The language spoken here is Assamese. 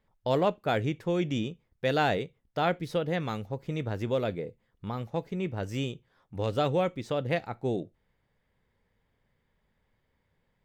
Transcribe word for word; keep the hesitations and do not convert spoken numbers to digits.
অলপ কাঢ়ি থৈ দি পেলাই তাৰ পিছতহে মাংসখিনি ভাজিব লাগে, মাংসখিনি ভাজি ভজা হোৱাৰ পিছতহে আকৌ